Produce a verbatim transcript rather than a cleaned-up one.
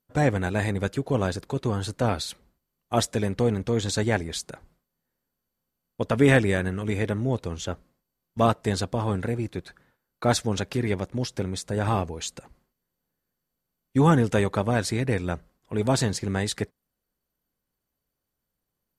Päivänä lähenivät jukolaiset kotoansa taas, astelen toinen toisensa jäljestä. Mutta viheliäinen oli heidän muotonsa, vaatteensa pahoin revityt, kasvonsa kirjavat mustelmista ja haavoista. Juhanilta, joka vaelsi edellä, oli vasen silmä isketty.